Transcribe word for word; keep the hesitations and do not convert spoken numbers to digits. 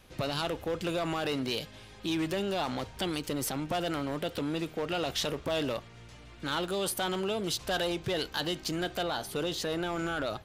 పదహారు కోట్లుగా మారింది. ఈ విధంగా మొత్తం ఇతని సంపాదన నూట తొమ్మిది కోట్ల లక్ష రూపాయలు. నాలుగవ స్థానంలో మిస్టర్ ఐపీఎల్ అదే చిన్నతల సురేష్ రైనా ఉన్నాడు.